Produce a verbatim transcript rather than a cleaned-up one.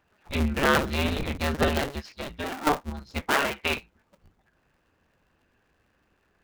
In Brazil, it is the legislature of municipality.